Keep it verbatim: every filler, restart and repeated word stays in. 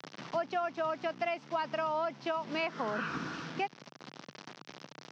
ocho ocho ocho, tres cuatro ocho, mejor. ¿Qué